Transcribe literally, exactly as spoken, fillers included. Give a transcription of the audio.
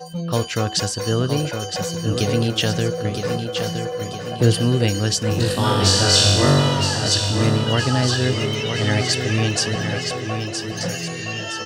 cultural accessibility, cultural accessibility, and giving each other, giving each other. It was moving listening to all discuss the world as a community organizer and our experiences, our experiences.